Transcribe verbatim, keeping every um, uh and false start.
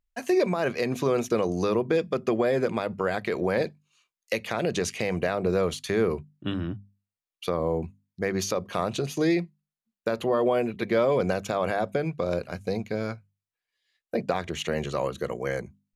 I think it might have influenced it a little bit, but the way that my bracket went, it kind of just came down to those two. Mm-hmm. So maybe subconsciously, that's where I wanted it to go, and that's how it happened. But I think uh, I think Doctor Strange is always going to win.